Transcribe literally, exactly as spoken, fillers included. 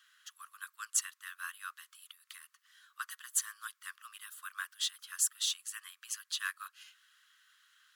Csorgon a koncerttel várja a betérőket. A Debrecen Nagy Templomi Református Egyházközség zenei bizottsága